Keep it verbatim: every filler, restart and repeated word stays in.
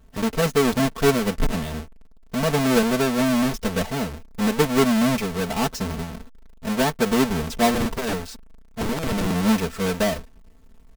and because there was no cradle to put him in, the mother made a little round nest of the hay in the big wooden manger where the oxen had been, and wrapped the baby in swaddling clothes, and laid him in the manger for a bed.